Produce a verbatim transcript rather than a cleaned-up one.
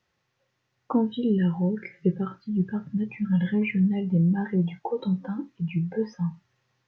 Canville-la-Rocque fait partie du parc naturel régional des Marais du Cotentin et du Bessin.